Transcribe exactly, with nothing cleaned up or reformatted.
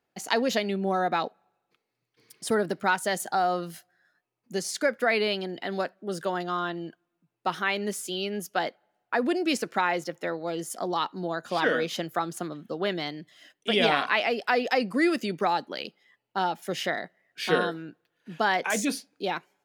I wish I knew more about sort of the process of the script writing and, and what was going on behind the scenes, but I wouldn't be surprised if there was a lot more collaboration sure. from some of the women. But yeah, yeah I, I I agree with you broadly, uh, for sure. Sure. Um, but I just, yeah.